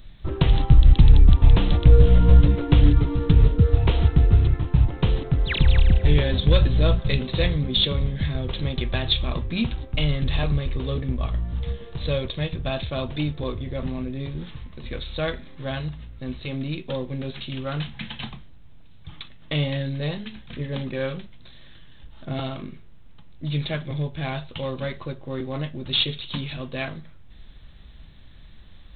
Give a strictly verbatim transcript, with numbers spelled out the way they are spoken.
Hey guys, what is up? And today I'm going to be showing you how to make a batch file beep and how to make a loading bar. So to make a batch file beep, what you're going to want to do is go start, run, then C M D or Windows key run, and then you're going to go, um, you can type the whole path or right click where you want it with the shift key held down.